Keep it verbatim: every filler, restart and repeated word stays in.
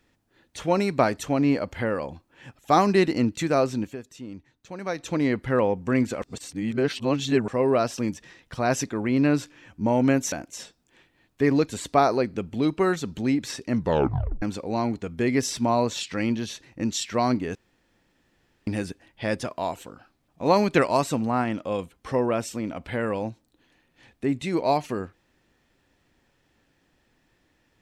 twenty by twenty Apparel. Founded in two thousand fifteen, twenty by twenty Apparel brings a pro wrestling's classic arenas, moments, and events. They look to spotlight the bloopers, bleeps, and bombs, along with the biggest, smallest, strangest, and strongest has had to offer. Along with their awesome line of pro wrestling apparel, they do offer